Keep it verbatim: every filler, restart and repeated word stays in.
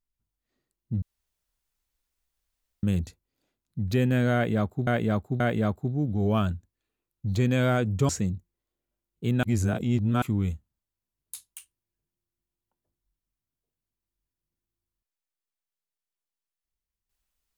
General Yakubu, Yakubu, Yakubu Gowon, General Johnson, Inagiza Idmakiwe.